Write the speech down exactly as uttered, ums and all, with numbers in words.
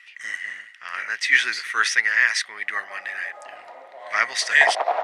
Mm-hmm. Uh, yeah. And that's usually the first thing I ask when we do our Monday night yeah. Bible study.